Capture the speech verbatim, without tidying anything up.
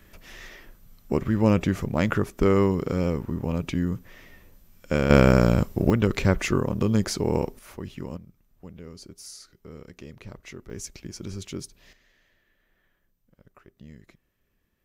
What we want to do for Minecraft though, uh, we want to do uh, window capture on Linux, or for you on Windows, it's uh, a game capture basically. So this is just uh, create new.